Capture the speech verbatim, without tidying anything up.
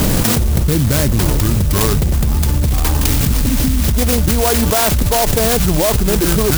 Ted Bagley. Good evening, B Y U basketball fans, and welcome into Cougar